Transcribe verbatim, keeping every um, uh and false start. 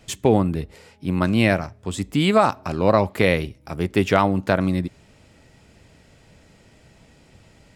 risponde in maniera positiva, allora ok, avete già un termine di